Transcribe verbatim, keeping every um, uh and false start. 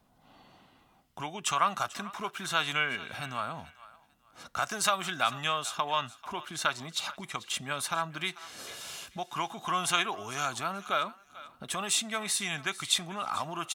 그리고 저랑 같은 프로필 사진을 해놔요. 같은 사무실 남녀 사원 프로필 사진이 자꾸 겹치면 사람들이 뭐 그렇고 그런 사이를 오해하지 않을까요? 저는 신경이 쓰이는데 그 친구는 아무렇지